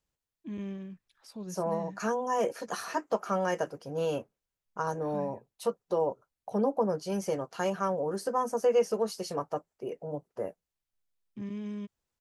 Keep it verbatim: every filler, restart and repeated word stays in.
うん、そうですそう、ね。考えふはっと考えた時に、あはい。の、ちょっと、この子の人生の大半をお留守番させて過ごしてしまったって思って。うーん。